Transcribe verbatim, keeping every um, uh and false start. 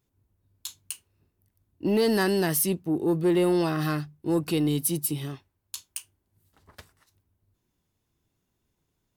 Nne na nna sipụ obere nwa ha nwoke n'etiti ha.